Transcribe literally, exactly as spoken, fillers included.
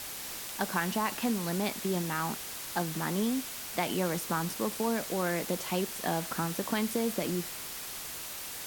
A contract can limit the amount of money that you're responsible for or the types of consequences that you